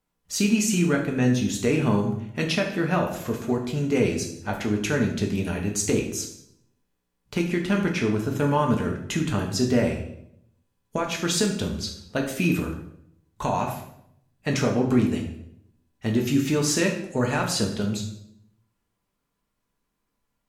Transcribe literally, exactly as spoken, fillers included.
C D C recommends you stay home and check your health for fourteen days after returning to the United States. Take your temperature with a thermometer two times a day. Watch for symptoms like fever, cough, and trouble breathing. And if you feel sick or have symptoms,